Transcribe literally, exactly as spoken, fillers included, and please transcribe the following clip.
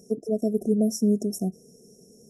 avec les machines et tout ça.